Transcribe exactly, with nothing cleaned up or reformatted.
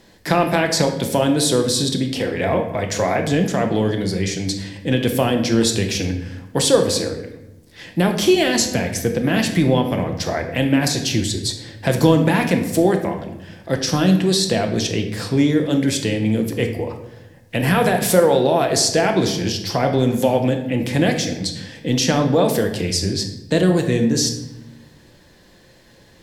Compacts help define the services to be carried out by tribes and tribal organizations in a defined jurisdiction or service area. Now, key aspects that the Mashpee Wampanoag tribe and Massachusetts have gone back and forth on are trying to establish a clear understanding of I C W A and how that federal law establishes tribal involvement and connections in child welfare cases that are within this